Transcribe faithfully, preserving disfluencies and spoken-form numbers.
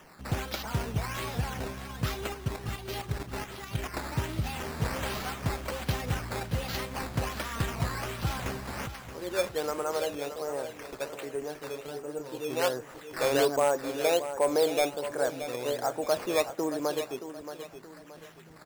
Jangan lama-lama lagi yang suka videonya, tonton videonya. Jangan lupa di like, komen, dan subscribe. Oke, aku kasih waktu lima detik.